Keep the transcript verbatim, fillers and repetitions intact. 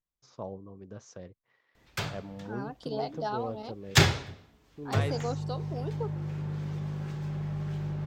Sol, o nome da série. É muito, ah, que muito legal, boa né? também. Mas... Aí você gostou muito?